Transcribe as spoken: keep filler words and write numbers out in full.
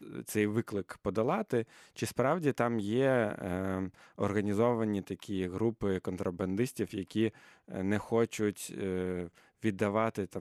цей виклик подолати, чи справді там є е, організовані такі групи контрабандистів, які не хочуть е, віддавати там